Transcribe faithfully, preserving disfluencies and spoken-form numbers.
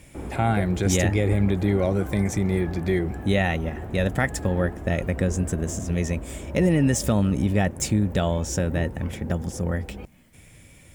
time just yeah. to get him to do all the things he needed to do. Yeah, yeah. Yeah, the practical work that, that goes into this is amazing. And then in this film, you've got two dolls, so that I'm sure doubles the work.